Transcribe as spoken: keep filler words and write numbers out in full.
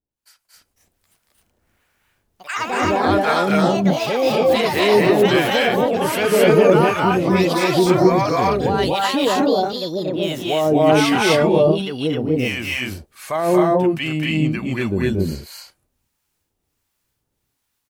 Is found to be in the wilderness.